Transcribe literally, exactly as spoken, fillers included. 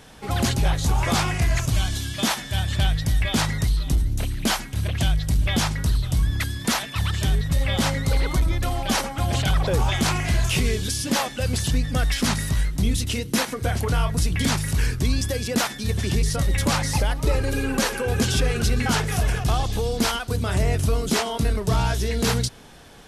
Catch the vibe. Kid, listen up, let me speak my truth. Music hit different back when I was a youth. These days you're lucky if you hear something twice. Back then a new record would change your life. Up all night with my headphones on, memorizing lyrics.